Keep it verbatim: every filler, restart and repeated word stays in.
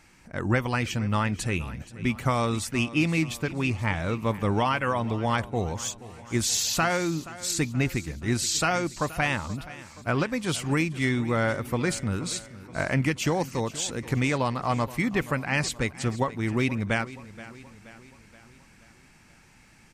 uh, Revelation nineteen, because the image that we have of the rider on the white horse is so significant, is so profound. Uh, let me just read you, uh, for listeners, uh, and get your thoughts, uh, Camille, on, on a few different aspects of what we're reading about